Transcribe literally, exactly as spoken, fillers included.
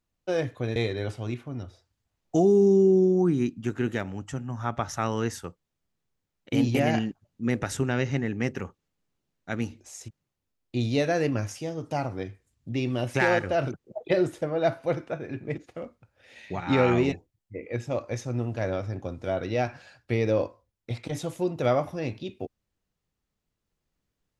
desconecté de los audífonos Uy, yo creo que a muchos nos ha pasado eso. En, y en ya, el, me pasó una vez en el metro, a mí. sí, y ya era demasiado tarde, demasiado Claro. tarde. Ya cerró las puertas del metro y olvidé. Wow. Eso, eso nunca lo vas a encontrar ya, pero es que eso fue un trabajo en equipo.